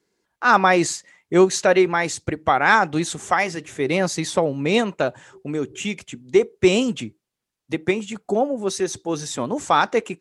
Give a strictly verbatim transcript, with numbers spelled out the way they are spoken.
Ah, mas eu estarei mais preparado, isso faz a diferença, isso aumenta o meu ticket? Depende. Depende de como você se posiciona. O fato é que